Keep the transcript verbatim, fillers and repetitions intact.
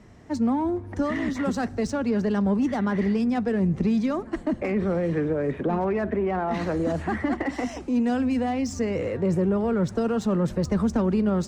¿No? Todos los accesorios de la movida madrileña, pero en trillo. Eso es, eso es. La movida trillana vamos a liar. Y no olvidáis, eh, desde luego, los toros o los festejos taurinos